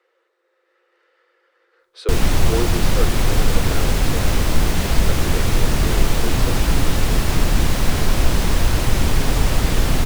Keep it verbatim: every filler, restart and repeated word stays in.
So before we start thinking about